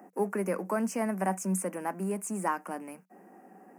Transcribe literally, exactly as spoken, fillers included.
Úklid je ukončen, vracím se do nabíjecí základny.